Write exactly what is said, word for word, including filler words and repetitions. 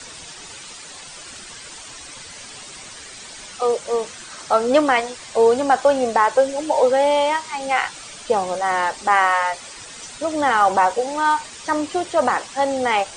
Ừ, ừ. Ờ, nhưng mà ừ, nhưng mà tôi nhìn bà tôi ngưỡng mộ ghê á Thanh ạ. Kiểu là bà lúc nào bà cũng ờ, chăm chút cho bản thân này,